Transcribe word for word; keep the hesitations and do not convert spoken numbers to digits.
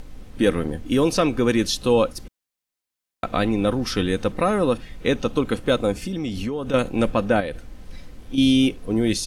первыми. И он сам говорит, что они нарушили это правило. Это только в пятом фильме Йода нападает. И у него есть